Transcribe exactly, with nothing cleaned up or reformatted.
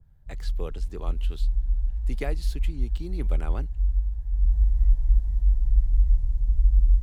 experts دِوان چھُس تِکیازِ سُہ چھُ یقینی بناوان